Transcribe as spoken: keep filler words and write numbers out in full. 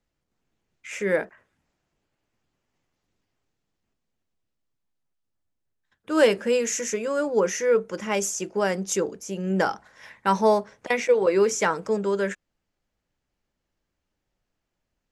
是。对，可以试试，因为我是不太习惯酒精的，然后但是我又想更多的是